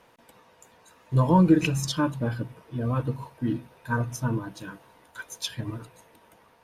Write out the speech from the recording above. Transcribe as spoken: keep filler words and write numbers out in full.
Ногоон гэрэл асчхаад байхад яваад өгөхгүй гар утсаа мааж аваад гацчих юм аа.